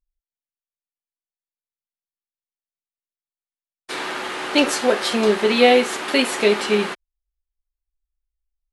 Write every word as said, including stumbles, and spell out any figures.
Thanks for watching the videos. Please go to